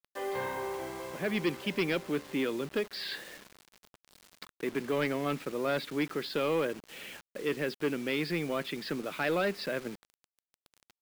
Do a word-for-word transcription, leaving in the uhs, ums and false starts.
Have you been keeping up with the Olympics? They've been going on for the last week or so, and it has been amazing watching some of the highlights. I haven't